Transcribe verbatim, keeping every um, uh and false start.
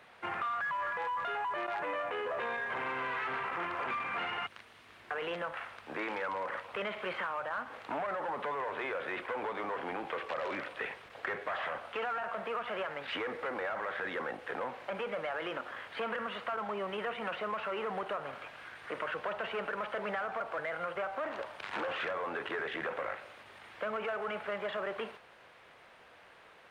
Abelino. Dime, amor. ¿Tienes prisa ahora? Bueno, como todos los días, dispongo de unos minutos para oírte. ¿Qué pasa? Quiero hablar contigo seriamente. Siempre me hablas seriamente, ¿no? Entiéndeme, Abelino. Siempre hemos estado muy unidos y nos hemos oído mutuamente. Y por supuesto siempre hemos terminado por ponernos de acuerdo. No sé a dónde quieres ir a parar. ¿Tengo yo alguna influencia sobre ti?